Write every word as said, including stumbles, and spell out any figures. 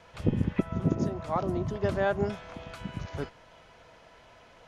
fünfzehn Grad und niedriger werden.